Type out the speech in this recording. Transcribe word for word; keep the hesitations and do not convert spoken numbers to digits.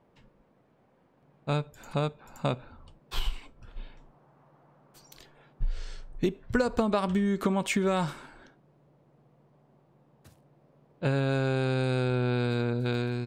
Hop, hop, hop. Et plop, un barbu, comment tu vas? Euh...